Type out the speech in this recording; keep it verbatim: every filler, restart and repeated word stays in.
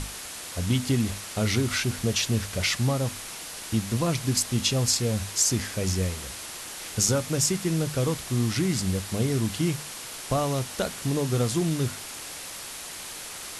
обитель оживших ночных кошмаров, и дважды встречался с их хозяином. За относительно короткую жизнь от моей руки пало так много разумных